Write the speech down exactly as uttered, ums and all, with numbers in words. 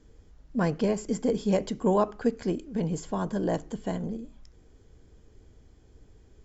My guess is that he had to grow up quickly when his father left the family.